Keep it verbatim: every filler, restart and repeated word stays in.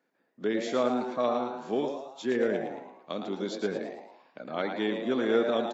Bashan ha voth Jair unto this day, and I gave Gilead unto